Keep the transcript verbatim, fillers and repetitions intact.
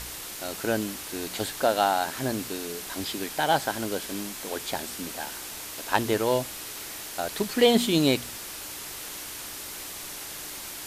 어, 그런 그 교습가가 하는 그 방식을 따라서 하는 것은 또 옳지 않습니다. 반대로 어, 투 플레인 스윙의